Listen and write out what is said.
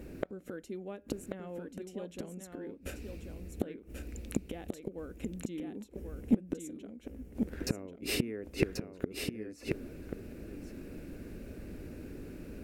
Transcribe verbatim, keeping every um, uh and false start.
refer to, what does now the Teal Jones group like get or can do with this injunction? So here, Teal Jones group here.